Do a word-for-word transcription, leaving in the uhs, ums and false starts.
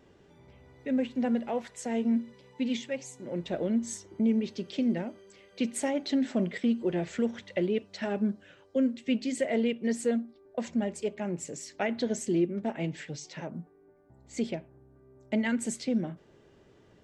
Wir möchten damit aufzeigen, wie die Schwächsten unter uns, nämlich die Kinder, die Zeiten von Krieg oder Flucht erlebt haben und wie diese Erlebnisse oftmals ihr ganzes weiteres Leben beeinflusst haben. Sicher, ein ernstes Thema.